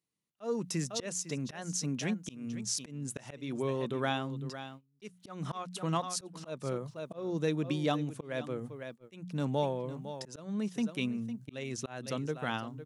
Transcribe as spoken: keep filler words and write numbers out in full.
Oh, 'tis jesting, dancing, drinking, spins the heavy world around. If young hearts were not so clever, oh, they would be young forever. Think no more, 'tis only thinking, lays lads underground.